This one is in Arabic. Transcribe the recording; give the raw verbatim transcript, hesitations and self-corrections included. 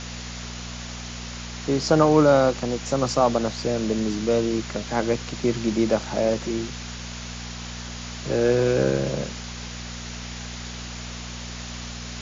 في سنة أولى كانت سنة صعبة نفسيا بالنسبة لي، كان في حاجات كتير جديدة في حياتي. آه،